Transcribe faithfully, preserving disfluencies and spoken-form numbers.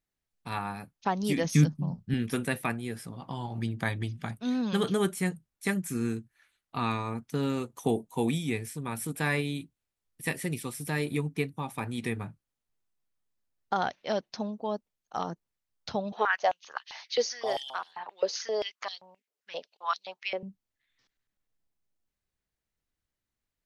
啊，翻译的就就时候，嗯，正在翻译的时候，哦，明白明白。那嗯。么那么这样这样子啊，这口口译员是吗？是在像像你说是在用电话翻译对吗？呃呃，通过呃通话这样子啦，就是啊、呃我是跟美国那边